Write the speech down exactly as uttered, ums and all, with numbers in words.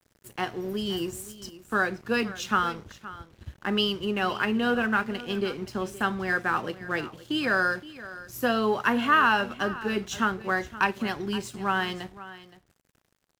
at least for a good chunk. I mean, you know, I know that I'm not going to end it until somewhere about like right here. So I have a good chunk where I can at least run